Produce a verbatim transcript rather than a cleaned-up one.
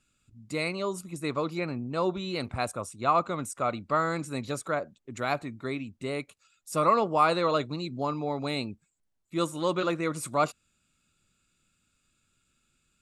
Daniels because they have O G Anunoby and Pascal Siakam and Scotty Burns, and they just gra- drafted Grady Dick. So I don't know why they were like, we need one more wing. Feels a little bit like they were just rushing.